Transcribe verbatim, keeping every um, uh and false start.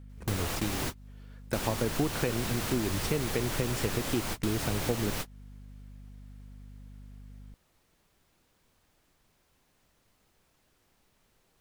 เทคโนโลยีแต่พอไปพูดเทรนด์อื่นๆเช่นเป็นเทรนด์เศรษฐกิจหรือสังคมหรือ